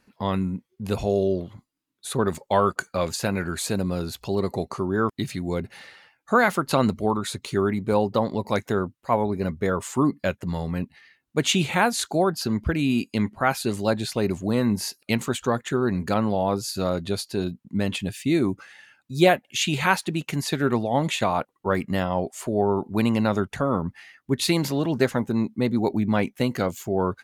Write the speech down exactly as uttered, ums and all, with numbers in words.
on the whole sort of arc of Senator Sinema's political career, if you would. Her efforts on the border security bill don't look like they're probably going to bear fruit at the moment, but she has scored some pretty impressive legislative wins, infrastructure and gun laws, uh, just to mention a few. Yet she has to be considered a long shot right now for winning another term, which seems a little different than maybe what we might think of for